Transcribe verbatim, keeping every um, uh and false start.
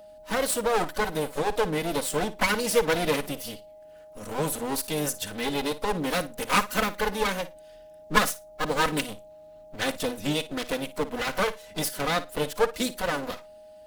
हर सुबह उठकर देखो तो मेरी रसोई पानी से भरी रहती थी। रोज रोज के इस झमेले ने तो मेरा दिमाग खराब कर दिया है। बस अब और नहीं, मैं जल्द ही एक मैकेनिक को बुलाकर इस खराब फ्रिज को ठीक कराऊंगा।